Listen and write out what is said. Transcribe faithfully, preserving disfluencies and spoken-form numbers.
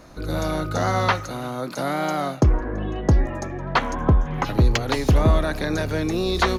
Ga, ga, ga, ga. Everybody flawed, I can never need you.